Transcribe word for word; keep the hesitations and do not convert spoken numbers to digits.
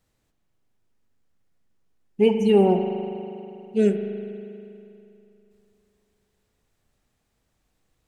فيديو. مم.